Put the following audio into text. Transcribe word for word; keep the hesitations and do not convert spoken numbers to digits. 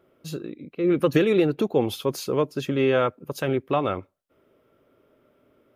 Wat willen jullie in de toekomst? Wat, wat, is jullie, uh, wat zijn jullie plannen?